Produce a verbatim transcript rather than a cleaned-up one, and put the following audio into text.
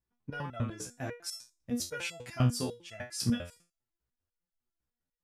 now known as X, and Special Counsel Jack Smith.